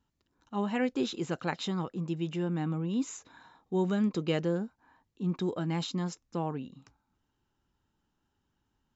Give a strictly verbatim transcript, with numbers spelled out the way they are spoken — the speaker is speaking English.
Our heritage is a collection of individual memories woven together into a national story.